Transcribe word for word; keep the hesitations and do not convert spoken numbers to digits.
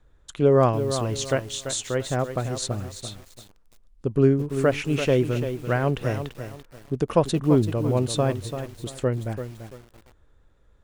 Muscular arms lay stretched straight out by his sides. The blue, freshly shaven, round head, with the clotted wound on one side of it, was thrown back.